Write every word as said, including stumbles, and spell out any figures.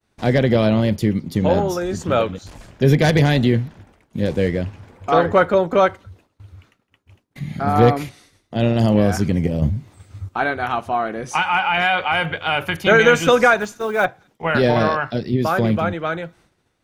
I gotta go. I only have two two meds. Holy smokes! There's a guy behind you. Yeah, there you go. Kill him quick! Kill him quick! Um, Vic, I don't know how well yeah. it's gonna go. I don't know how far it is. I I, I have I have uh, fifteen. There, there's still a guy. There's still a guy. Where? Yeah, where, where, where? Uh, he was behind you, behind you, behind you.